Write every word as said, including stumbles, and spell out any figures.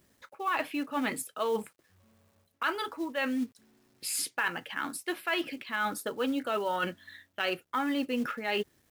quite a few comments of, I'm going to call them spam accounts, the fake accounts that when you go on, they've only been created